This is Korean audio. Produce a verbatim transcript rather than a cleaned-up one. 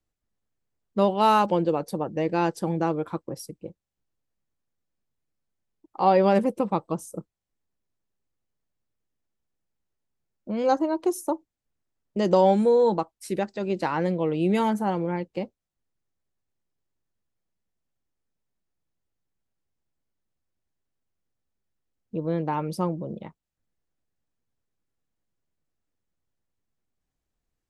너가 먼저 맞춰봐. 내가 정답을 갖고 있을게. 어, 이번에 패턴 바꿨어. 응, 나 생각했어. 근데 너무 막 집약적이지 않은 걸로 유명한 사람으로 할게. 이분은 남성분이야.